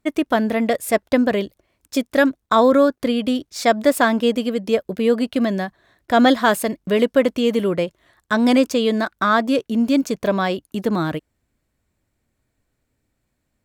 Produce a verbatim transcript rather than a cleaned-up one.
രണ്ടായിരത്തിപന്ത്രണ്ട് സെപ്റ്റംബറിൽ ചിത്രം Auro three D ശബ്ദ സാങ്കേതികവിദ്യ ഉപയോഗിക്കുമെന്ന് കമൽ ഹാസൻ വെളിപ്പെടുത്തിയതിലൂടെ അങ്ങനെ ചെയ്യുന്ന ആദ്യ ഇന്ത്യൻ ചിത്രമായി ഇത് മാറി.